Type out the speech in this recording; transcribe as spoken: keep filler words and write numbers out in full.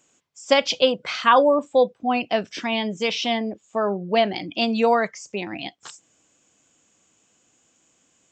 such a powerful point of transition for women in your experience?